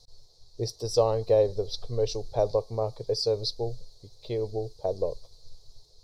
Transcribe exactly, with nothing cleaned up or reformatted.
This design gave the commercial padlock market a serviceable, rekeyable padlock.